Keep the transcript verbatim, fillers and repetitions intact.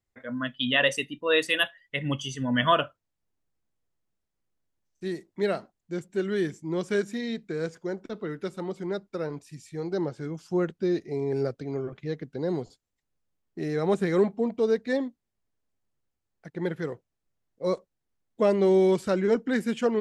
maquillar ese tipo de escenas es muchísimo mejor. Sí, mira, desde Luis, no sé si te das cuenta, pero ahorita estamos en una transición demasiado fuerte en la tecnología que tenemos. Y vamos a llegar a un punto de que, ¿a qué me refiero? O, cuando salió el PlayStation